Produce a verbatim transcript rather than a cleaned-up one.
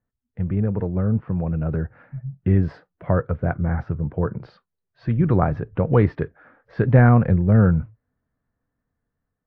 and being able to learn from one another is part of that massive importance. So utilize it. Don't waste it. Sit down and learn